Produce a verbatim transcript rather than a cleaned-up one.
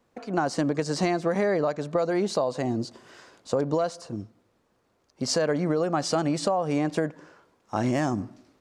recognized him because his hands were hairy like his brother Esau's hands. So he blessed him. He said, "Are you really my son Esau?" He answered, "I am."